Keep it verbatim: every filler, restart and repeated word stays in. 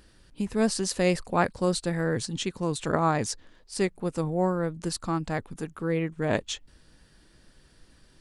He thrust his face quite close to hers, and she closed her eyes, sick with the horror of this contact with the degraded wretch.